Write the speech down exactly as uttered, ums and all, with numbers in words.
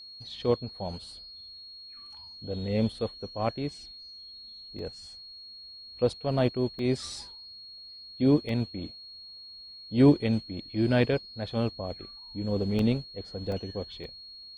shortened forms. The names of the parties, yes. First one I took is U N P. U N P, United National Party. You know the meaning, Eksath Jathika Paksha.